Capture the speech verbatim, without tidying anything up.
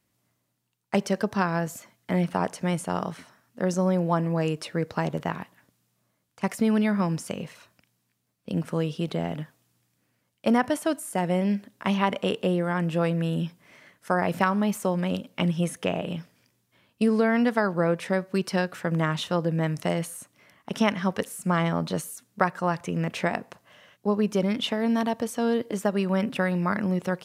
I took a pause and I thought to myself, there's only one way to reply to that. Text me when you're home safe. Thankfully, he did. In episode seven, I had Aaron join me for I Found My Soulmate and He's Gay. You learned of our road trip we took from Nashville to Memphis. I can't help but smile just recollecting the trip. What we didn't share in that episode is that we went during Martin Luther